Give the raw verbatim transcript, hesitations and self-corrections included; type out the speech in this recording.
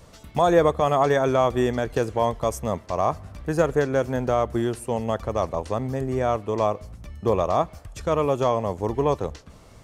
Maliye Bakanı Ali Əllavi Mərkəz Bankasının para rezervlerinin de bu yıl sonuna kadar doksan milyar dolar dolara çıkarılacağını vurguladı.